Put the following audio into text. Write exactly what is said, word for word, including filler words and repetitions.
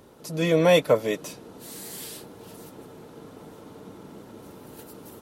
What do you make of it?